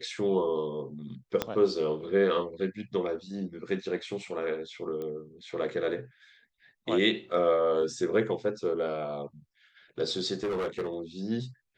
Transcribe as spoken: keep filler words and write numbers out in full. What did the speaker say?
un Ouais. purpose, un vrai, un vrai but dans la vie, une vraie direction sur la, sur le, sur laquelle aller. Ouais. Et euh, c'est vrai qu'en fait, la, la société dans laquelle on vit,